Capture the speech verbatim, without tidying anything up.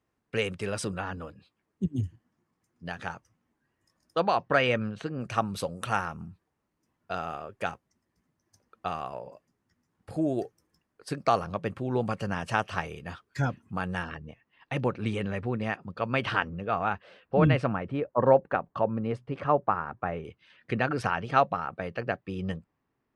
เปรมติลสุรานนท์นะครับระบอบเปรมซึ่งทำสงครามเอ่อกับเอ่อผู้ซึ่งตอนหลังก็เป็นผู้ร่วมพัฒนาชาติไทยนะครับมานานเนี่ยไอ้บทเรียนอะไรพวกนี้มันก็ไม่ทันนึกออกว่าเพราะว่าในสมัยที่รบกับคอมมิวนิสต์ที่เข้าป่าไปคือนักศึกษาที่เข้าป่าไปตั้งแต่ปีหนึ่ง